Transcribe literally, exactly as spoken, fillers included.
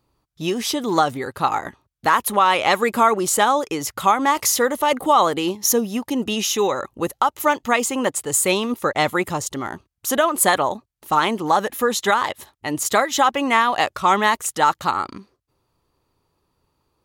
You should love your car. That's why every car we sell is CarMax certified quality, so you can be sure with upfront pricing that's the same for every customer. So don't settle. Find love at first drive and start shopping now at CarMax dot com.